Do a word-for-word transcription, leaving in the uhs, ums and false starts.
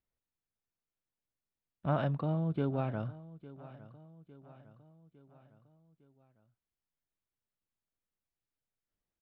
Ờ, em có chơi qua rồi.